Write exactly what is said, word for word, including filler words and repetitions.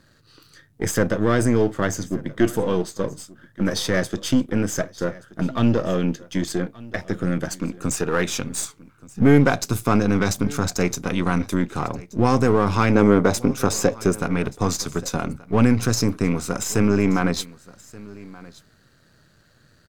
It said that rising oil prices would be good for oil stocks and that shares were cheap in the sector and under-owned due to ethical investment considerations. Moving back to the fund and investment trust data that you ran through, Kyle, while there were a high number of investment trust sectors that made a positive return, one interesting thing was that similarly managed